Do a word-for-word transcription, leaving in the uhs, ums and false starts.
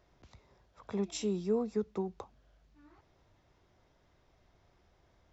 включи ю ютуб